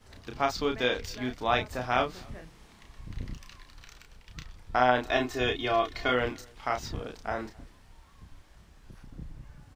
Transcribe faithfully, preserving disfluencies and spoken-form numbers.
the password that you'd like to have, and enter your current password. And